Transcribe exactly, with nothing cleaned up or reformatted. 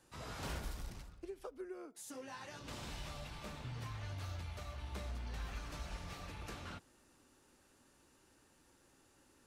Il est fabuleux.